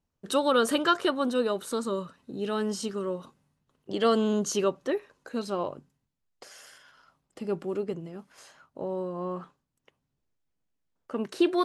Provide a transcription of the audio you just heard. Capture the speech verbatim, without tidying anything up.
그쪽으로 생각해 본 적이 없어서 이런 식으로 이런 직업들? 그래서 되게 모르겠네요. 어, 그럼